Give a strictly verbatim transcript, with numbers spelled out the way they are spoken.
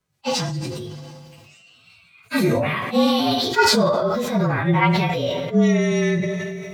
Allora, eh, ti faccio questa domanda anche a te. Mm.